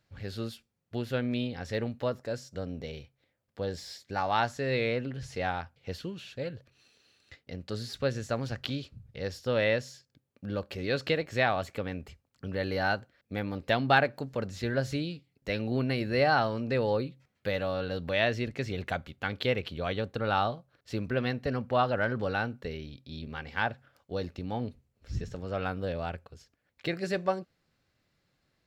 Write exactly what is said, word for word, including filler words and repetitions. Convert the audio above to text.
Jesús puso en mí hacer un podcast donde pues la base de él sea Jesús, él. Entonces pues estamos aquí. Esto es lo que Dios quiere que sea, básicamente. En realidad me monté a un barco, por decirlo así. Tengo una idea a dónde voy, pero les voy a decir que si el capitán quiere que yo vaya a otro lado, simplemente no puedo agarrar el volante y, y manejar, o el timón, si estamos hablando de barcos. Quiero que sepan